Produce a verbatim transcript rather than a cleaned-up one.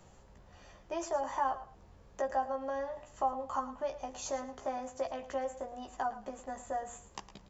This will help the government form concrete action plans to address the needs of businesses.